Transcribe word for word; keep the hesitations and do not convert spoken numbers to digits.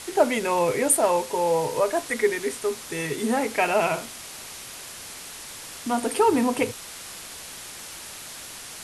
旅の良さをこう分かってくれる人っていないから、まあ、あと興味も結